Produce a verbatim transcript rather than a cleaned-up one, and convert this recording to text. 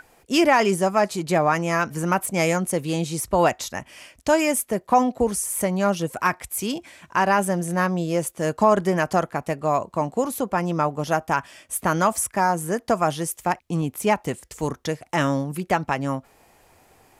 i realizować działania wzmacniające więzi społeczne. To jest konkurs Seniorzy w akcji, a razem z nami jest koordynatorka tego konkursu, pani Małgorzata Stanowska z Towarzystwa Inicjatyw Twórczych E. Witam panią